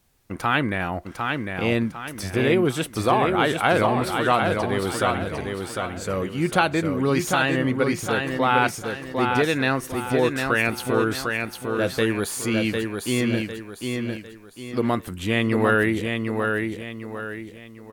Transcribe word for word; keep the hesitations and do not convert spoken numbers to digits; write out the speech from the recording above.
time now. Time now. And time now. today was just bizarre. Was just I, I had almost forgotten that today was signing. Today was signing. So Utah didn't really sign anybody to their class. They did announce the four transfers that they received in in the month of January. January. January. January.